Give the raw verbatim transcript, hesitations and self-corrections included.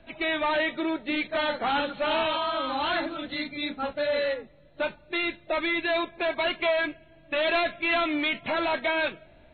के वाहिगुरु जी का खालसा वाहिगुरु जी की फतेह। सत्ती तवी दे उत्ते बह के तेरा किया मीठा लगा